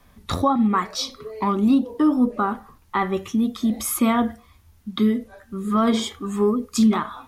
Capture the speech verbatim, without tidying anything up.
Trois matchs en Ligue Europa avec l'équipe serbe de Vojvodina.